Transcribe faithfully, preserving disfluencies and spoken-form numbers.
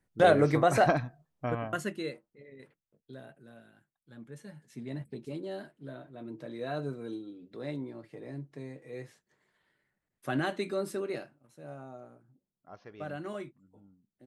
Claro, De lo que eso. pasa, lo que Ajá. pasa es que eh, la, la- la empresa, si bien es pequeña, la, la mentalidad del dueño, gerente, es fanático en seguridad, o sea, Hace bien. paranoico. Ujú.